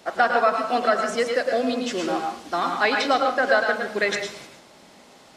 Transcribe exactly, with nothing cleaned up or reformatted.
Dacă va fi contrazis, este o minciună. Da? Aici, la Curtea de Apel București,